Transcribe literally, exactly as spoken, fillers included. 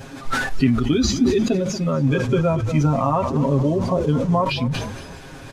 den größten internationalen Wettbewerb dieser Art in Europa im Marching.